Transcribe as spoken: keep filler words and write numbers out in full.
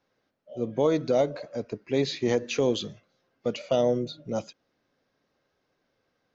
The boy dug at the place he had chosen, but found nothing.